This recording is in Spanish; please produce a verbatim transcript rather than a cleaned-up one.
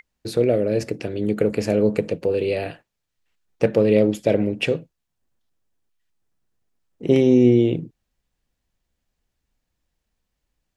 Eso la verdad es que también yo creo que es algo que te podría, te podría gustar mucho. Y